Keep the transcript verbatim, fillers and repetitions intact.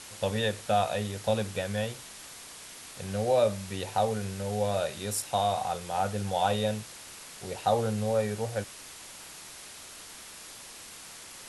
الطبيعي بتاع اي طالب جامعي، ان هو بيحاول ان هو يصحى على الميعاد المعين، ويحاول ان هو يروح